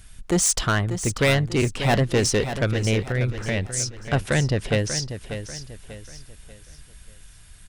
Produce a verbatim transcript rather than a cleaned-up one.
This time, this the Grand time, Duke had a visit had from a neighboring prince, a friend of his.